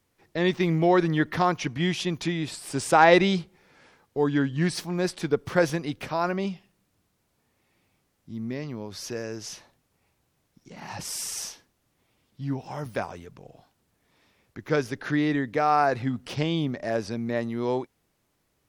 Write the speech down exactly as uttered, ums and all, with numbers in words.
anything more than your contribution to society or your usefulness to the present economy? Emmanuel says, yes, you are valuable. Because the Creator God who came as Emmanuel